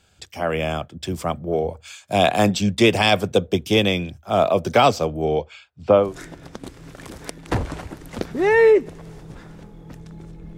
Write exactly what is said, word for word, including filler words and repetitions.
to carry out a two-front war. Uh, and you did have at the beginning uh, of the Gaza war, though...